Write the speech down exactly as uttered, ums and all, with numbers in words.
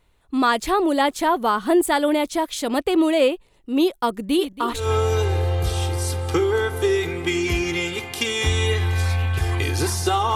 माझ्या मुलाच्या वाहन चालवण्याच्या क्षमतेमुळे मी अगदी आश्चर्यचकित झालो.